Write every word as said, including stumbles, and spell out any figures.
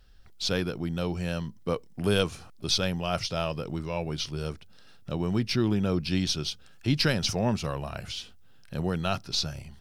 say that we know him, but live the same lifestyle that we've always lived. Now, when we truly know Jesus, he transforms our lives, and we're not the same.